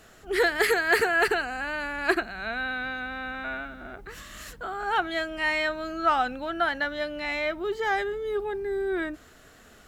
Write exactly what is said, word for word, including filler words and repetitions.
ทำยังไงอะมึงสอนกูหน่อยทำยังไงผู้ชายไม่มีคนอื่น